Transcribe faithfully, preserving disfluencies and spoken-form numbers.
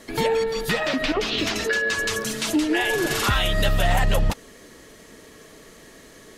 Yeah, yeah. Hey, I ain't never had no